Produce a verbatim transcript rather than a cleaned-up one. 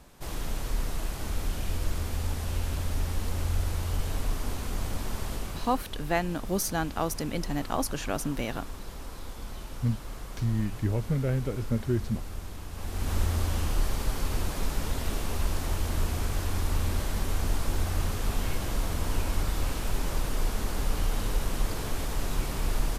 Hofft, wenn Russland aus dem Internet ausgeschlossen wäre? Und die, die Hoffnung dahinter ist natürlich zum